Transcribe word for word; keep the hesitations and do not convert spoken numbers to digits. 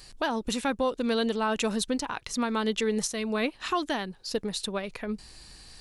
Well, but if I bought the mill and allowed your husband to act as my manager in the same way, how then? Said Mister Wakeham.